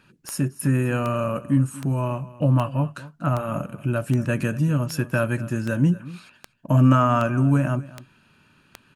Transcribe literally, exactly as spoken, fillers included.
C'était euh, une fois au Maroc, à la ville d'Agadir. C'était avec des amis. On a loué un